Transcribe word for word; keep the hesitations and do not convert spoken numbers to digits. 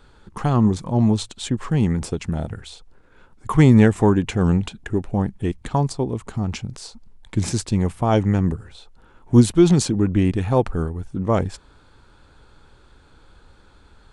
The crown was almost supreme in such matters. The queen therefore determined to appoint a council of conscience, consisting of five members, whose business it would be to help her with advice.